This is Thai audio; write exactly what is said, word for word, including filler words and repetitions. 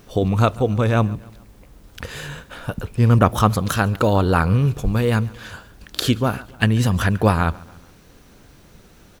ผมครับผมพยายามเรียงลำดับความสำคัญก่อนหลังผมพยายามคิดว่าอันนี้สำคัญกว่า